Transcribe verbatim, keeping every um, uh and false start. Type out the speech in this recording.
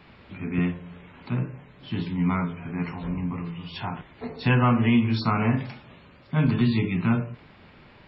Pepe, just me, my Pepe, from Nimble to Chat. Said I'm reading to Sane, and the Digita.